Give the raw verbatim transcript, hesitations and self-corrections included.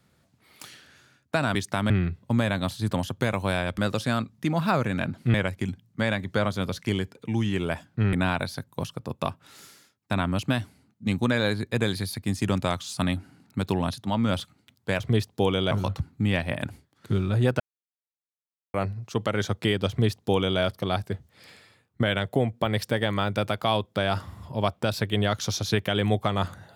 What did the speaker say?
Tänään pistää me mm. on meidän kanssa sitomassa perhoja ja meillä tosiaan Timo Häyrinen, mm. meidänkin, meidänkin perhonsitontaskillit lujille mm. ääressä, koska tota, tänään myös me, niin kuin edellisessäkin sidontajaksossa, niin me tullaan sitomaan myös perhot mieheen. Kyllä, ja tämän superiso kiitos Mistpoolille, jotka lähti meidän kumppaniksi tekemään tätä kautta ja ovat tässäkin jaksossa sikäli mukana